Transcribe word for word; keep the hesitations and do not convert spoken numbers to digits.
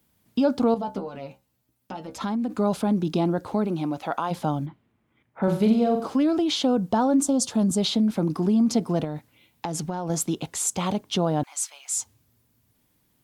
Il Trovatore. By the time the girlfriend began recording him with her iPhone, her video clearly showed Balance's transition from gleam to glitter, as well as the ecstatic joy on his face.